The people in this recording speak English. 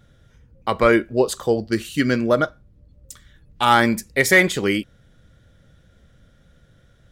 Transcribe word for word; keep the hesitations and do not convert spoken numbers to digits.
about what's called the human limit. And essentially,